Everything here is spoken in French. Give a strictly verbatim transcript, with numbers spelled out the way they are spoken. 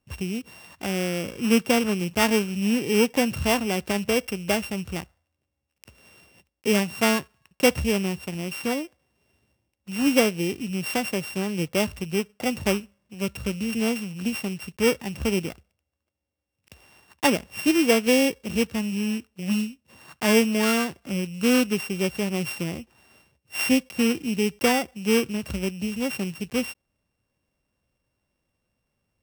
pris, euh, le calme n'est pas revenu et au contraire, la tempête bat son plein. Et enfin, quatrième information, vous avez une sensation de perte de contrôle. Votre business vous glisse un petit peu entre les doigts. Alors, si vous avez répondu oui à au moins euh, deux de ces affirmations, c'est qu'il est temps de mettre votre business un petit peu